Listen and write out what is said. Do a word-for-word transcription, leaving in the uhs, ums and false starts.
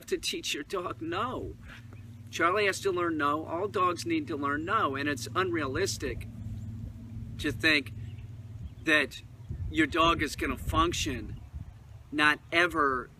to teach your dog no. Charlie has to learn no. All dogs need to learn no. And it's unrealistic to think that your dog is going to function not ever